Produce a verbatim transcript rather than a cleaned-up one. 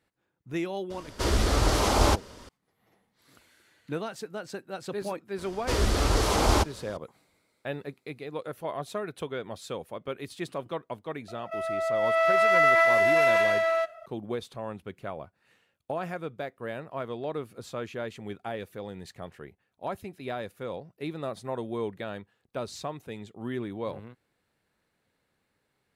They all want to kill. Now that's it. That's it. That's a there's, point. There's a way to this, Albert. And again, look, if I, I'm sorry to talk about myself, but it's just I've got I've got examples here. So I was president of a club here in Adelaide called West Torrens Bacalla. I have a background. I have a lot of association with A F L in this country. I think the A F L, even though it's not a world game, does some things really well. Mm-hmm.